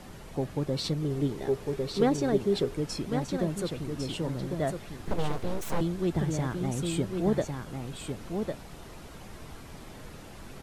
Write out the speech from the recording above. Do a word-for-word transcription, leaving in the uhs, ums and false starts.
活泼的生命力呢？我们要先来听一首歌曲，那这段作品也是我们的特别宾为大家来选播的。